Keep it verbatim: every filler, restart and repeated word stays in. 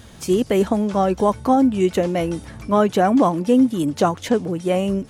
指被控外國干預罪名，外長黃英賢作出回應。